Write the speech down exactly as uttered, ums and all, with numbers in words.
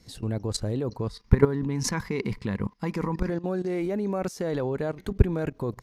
Es una cosa de locos, pero el mensaje es claro. Hay que romper el molde y animarse a elaborar tu primer cóctel.